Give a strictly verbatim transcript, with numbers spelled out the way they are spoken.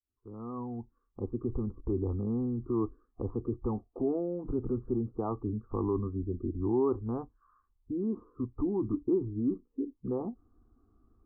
essa questão de espelhamento, essa questão contra-transferencial que a gente falou no vídeo anterior, né? Isso tudo existe, né?